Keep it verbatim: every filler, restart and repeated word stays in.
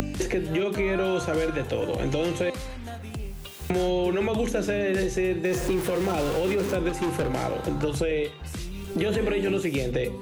es que yo quiero saber de todo. Entonces, como no me gusta ser, ser desinformado, odio estar desinformado. Entonces, yo siempre he dicho lo siguiente: